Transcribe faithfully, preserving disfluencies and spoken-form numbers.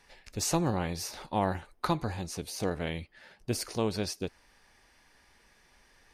To summarize, our comprehensive survey discloses the